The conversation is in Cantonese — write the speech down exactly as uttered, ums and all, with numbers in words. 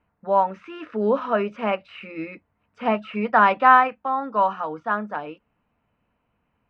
黃師傅去赤柱，赤柱大街幫個後生仔